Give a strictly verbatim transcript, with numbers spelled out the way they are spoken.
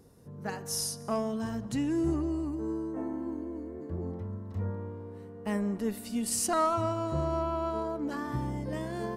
That's all I do. And if you saw my love,